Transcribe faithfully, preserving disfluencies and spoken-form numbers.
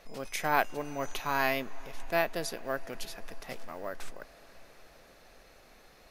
We'll try it one more time. If that doesn't work, you'll just have to take my word for it.